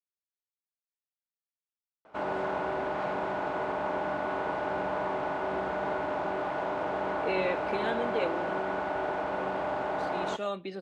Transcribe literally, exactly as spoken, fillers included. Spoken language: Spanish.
Eh, generalmente uno. Si yo empiezo